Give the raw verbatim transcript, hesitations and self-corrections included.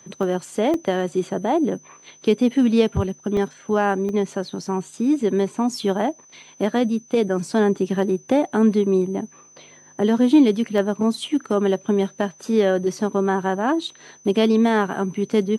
controversée, Thérèse Isabelle, qui a été publiée pour la première fois en mille neuf cent soixante-six, mais censurée et rééditée dans son intégralité en deux mille. À l'origine, le duc l'avait conçu comme la première partie de son roman Ravage, mais Gallimard, amputé du